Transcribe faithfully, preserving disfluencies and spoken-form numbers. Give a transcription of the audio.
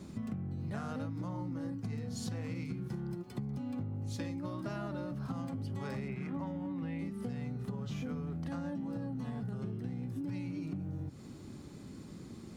Not a moment is safe, singled out of harm's way. Only thing for sure, time will never leave me.